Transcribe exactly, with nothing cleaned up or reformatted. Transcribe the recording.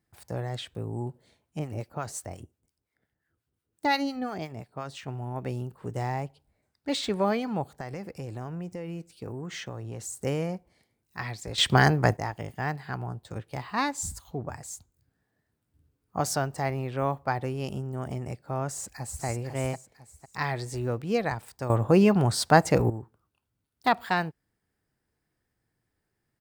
رفتارش به او انعکاس دهید. در این نوع انعکاس شما به این کودک به شیوه‌های مختلف اعلام می‌دارید که او شایسته، ارزشمند و دقیقاً همانطور که هست خوب است. آسان‌ترین راه برای این نوع انعکاس از طریق ارزیابی رفتارهای مثبت او. لبخند